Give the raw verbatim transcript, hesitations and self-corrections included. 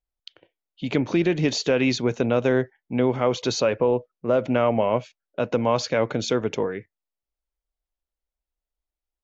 He completed his studies with another Neuhaus disciple, Lev Naumov, at the Moscow Conservatory.